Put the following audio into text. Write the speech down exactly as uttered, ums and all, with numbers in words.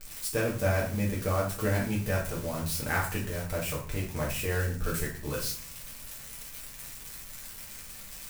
Instead of that, may the gods grant me death at once, and after death I shall take my share in perfect bliss.